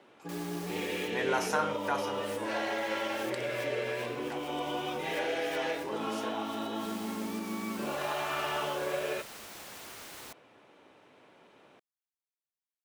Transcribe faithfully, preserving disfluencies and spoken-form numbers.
nella Santa Santità.